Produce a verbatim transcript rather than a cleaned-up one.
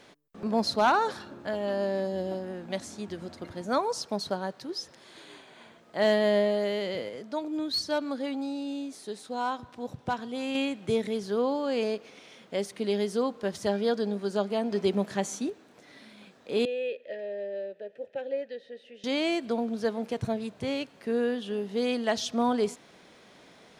Bonsoir, euh, merci de votre présence, bonsoir à tous. Euh, donc nous sommes réunis ce soir pour parler des réseaux et est-ce que les réseaux peuvent servir de nouveaux organes de démocratie. Et euh, bah pour parler de ce sujet, donc nous avons quatre invités que je vais lâchement laisser.